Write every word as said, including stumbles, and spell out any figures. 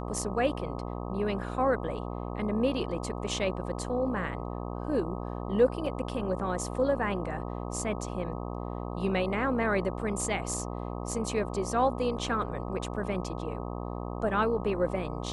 was awakened, mewing horribly, and immediately took the shape of a tall man, who, looking at the king with eyes full of anger, said to him, "You may now marry the princess, since you have dissolved the enchantment which prevented you, but I will be revenged."